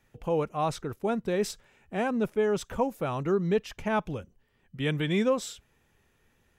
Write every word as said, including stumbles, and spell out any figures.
poet Oscar Fuentes, and the fair's co-founder Mitch Kaplan. Bienvenidos.